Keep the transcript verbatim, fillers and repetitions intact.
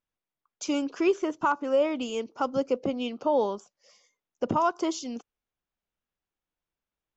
To increase his popularity in public opinion polls, the politician